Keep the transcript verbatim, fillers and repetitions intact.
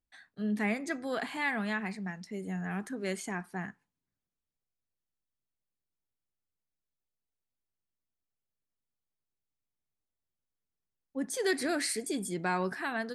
嗯，反正这部《黑暗荣耀》还是蛮推荐的，然后特别下饭。我记得只有十几集吧，我看完都